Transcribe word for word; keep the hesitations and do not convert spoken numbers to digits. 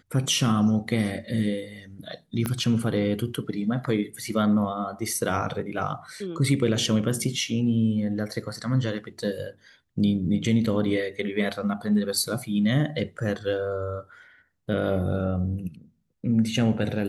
Facciamo che eh, li facciamo fare tutto prima e poi si vanno a distrarre di là, Mm. così poi lasciamo i pasticcini e le altre cose da mangiare per eh, i, i genitori eh, che li verranno a prendere verso la fine e per, eh, ehm, diciamo, per